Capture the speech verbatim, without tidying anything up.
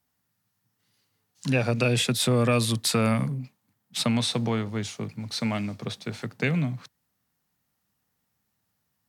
Я гадаю, що цього разу це само собою вийшло максимально просто ефективно.